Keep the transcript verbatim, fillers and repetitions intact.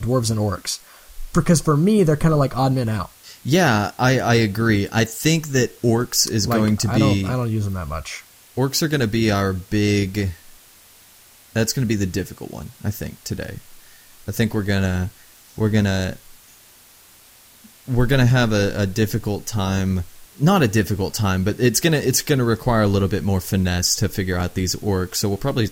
dwarves and orcs. Because for me, they're kind of like odd men out. Yeah, I, I agree. I think that orcs is like, going to be... I don't, I don't use them that much. Orcs are going to be our big... That's going to be the difficult one, I think, today. I think we're going to... We're going to... We're going to have a, a difficult time... Not a difficult time, but it's gonna it's gonna require a little bit more finesse to figure out these orcs. So we'll probably